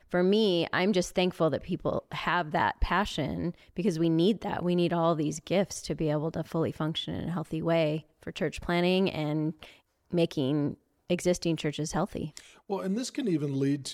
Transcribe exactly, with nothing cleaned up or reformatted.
for me, I'm just thankful that people have that passion because we need that. We need all these gifts to be able to fully function in a healthy way for church planning and making existing churches healthy. Well, and this can even lead